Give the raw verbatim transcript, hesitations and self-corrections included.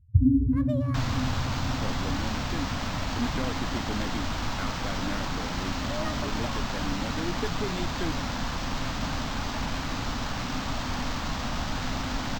problem. The majority of people maybe outside America are religious anymore. They simply need to